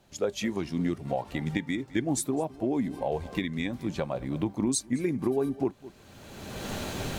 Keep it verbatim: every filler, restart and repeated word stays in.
Legislativa Júnior Mock M D B demonstrou apoio ao requerimento de Amarildo Cruz e lembrou a importância